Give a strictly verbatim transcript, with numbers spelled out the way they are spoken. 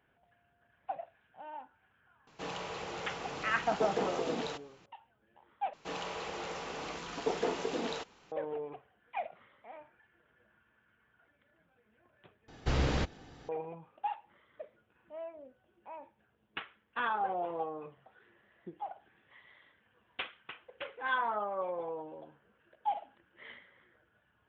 Oh. Oh. Ow. Ow.